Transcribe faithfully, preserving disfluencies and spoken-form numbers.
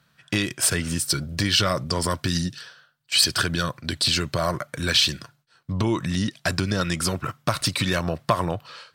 Et ça existe déjà dans un pays, tu sais très bien de qui je parle, la Chine. Bo Li a donné un exemple particulièrement parlant